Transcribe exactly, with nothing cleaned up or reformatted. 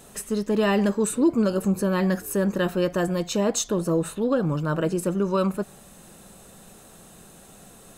экстерриториальных услуг многофункциональных центров, и это означает, что за услугой можно обратиться в любой эм эф тэ